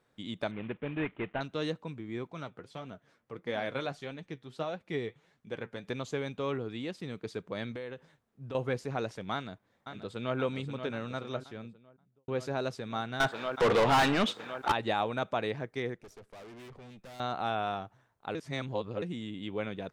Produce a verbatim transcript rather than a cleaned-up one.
Y, y también depende de qué tanto hayas convivido con la persona, porque hay Claro. relaciones que tú sabes que de repente no se ven todos los días, sino que se pueden ver dos veces a la semana. Entonces no es lo mismo tener una relación dos veces a la semana por dos años, allá una pareja que, que se fue a vivir junta a, a Los Ángeles y, y bueno, ya